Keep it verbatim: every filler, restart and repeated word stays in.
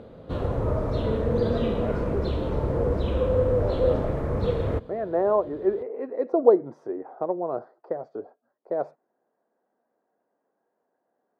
Man, now it, it, it's a wait and see. I don't want to cast a cast